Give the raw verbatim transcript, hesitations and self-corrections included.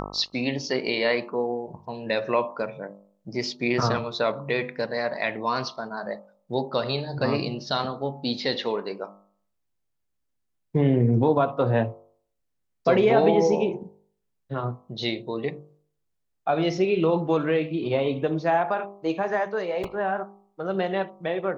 Speed से AI को हम डेवलप कर रहे हैं, जिस स्पीड से हम हाँ उसे अपडेट कर रहे हैं और एडवांस बना रहे हैं, वो कहीं ना कहीं हाँ। इंसानों को पीछे छोड़ देगा। हम्म, वो बात तो है। तो पर ये वो, अभी जैसे कि, हाँ, जी बोलिए। अभी जैसे कि लोग बोल रहे हैं कि एआई एकदम से आया, पर देखा जाए तो एआई तो यार, मतलब मैंने मैं भी